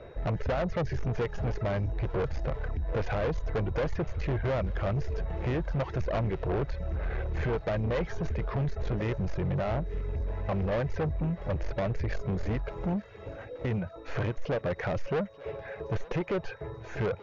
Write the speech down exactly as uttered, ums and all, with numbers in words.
Am zweiundzwanzigsten sechsten ist mein Geburtstag. Das heißt, wenn du das jetzt hier hören kannst, gilt noch das Angebot für dein nächstes Die Kunst zu leben Seminar am neunzehnten und zwanzigsten siebten in Fritzlar bei Kassel. Das Ticket für